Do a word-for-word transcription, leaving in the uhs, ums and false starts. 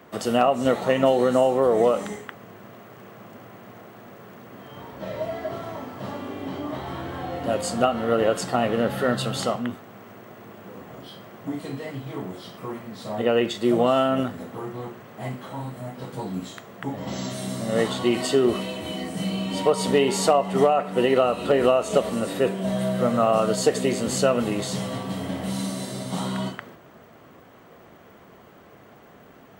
It's an album they're playing over and over, or what? That's nothing really. That's kind of interference from something. We can then hear what's occurring inside. I got H D one. The burglar and contact the police. And H D two. It's supposed to be soft rock, but they play a lot of stuff from the fifth, from uh, the sixties and seventies.